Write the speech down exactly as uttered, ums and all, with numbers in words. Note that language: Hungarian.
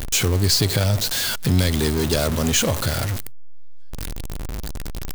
logisztikát egy meglévő gyárban is akár.